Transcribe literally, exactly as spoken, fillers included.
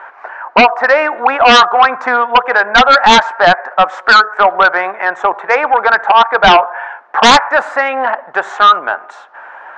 Well, today we are going to look at another aspect of Spirit-filled living, and so today we're going to talk about practicing discernment.